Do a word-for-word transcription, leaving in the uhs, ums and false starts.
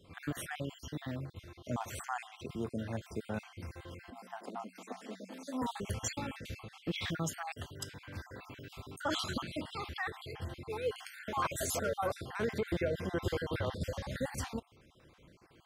I'm afraid, you know. I'm afraid you're going to have to uh, have an answer for it. And I was like, oh, great. So I was kind of doing the open with the world.